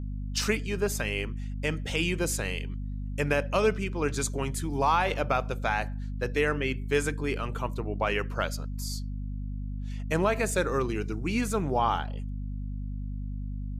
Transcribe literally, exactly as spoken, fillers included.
treat you the same, and pay you the same, and that other people are just going to lie about the fact that they are made physically uncomfortable by your presence. And like I said earlier, the reason why